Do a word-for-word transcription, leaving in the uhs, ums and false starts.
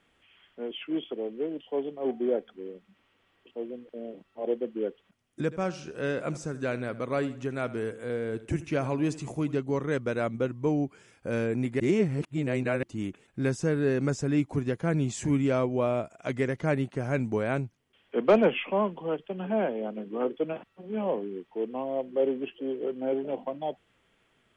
سویسرا دەخوازن ئەو بیاکرێ دەخوازن ئارەدە بیاکرێ. لە پاش ئەم سەردانە بەڕای جەناب تورکیا هەڵوێستی خۆی دەگۆڕێ بەرامبەر بەو نیگەیە هەرگی ناینارەتی لەسەر مەسەلەی کوردەکانی سووریا و ئەگەرەکانی کە هەن بۆیان. بەڵێ شخوا گوهرتن هەیە یانە گوهرتن هەیە کۆنا بەری گشتی نارینە خۆ نات